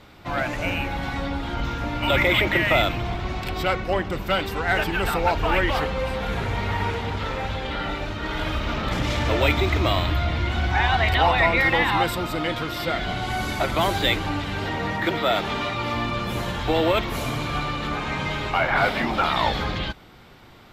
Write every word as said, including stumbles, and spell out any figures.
Location confirmed. Set point defense for anti-missile operations. Awaiting command. Well, they know we're here now. Lock onto those missiles and intercept. Advancing. Confirmed. Forward. I have you now.